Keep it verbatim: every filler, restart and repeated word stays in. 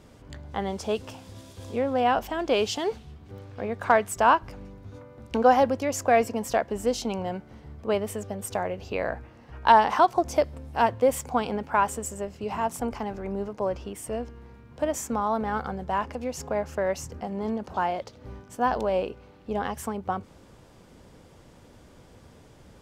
And then take your layout foundation or your cardstock and go ahead with your squares. You can start positioning them the way this has been started here. A uh, helpful tip at this point in the process is if you have some kind of removable adhesive, put a small amount on the back of your square first and then apply it. So that way you don't accidentally bump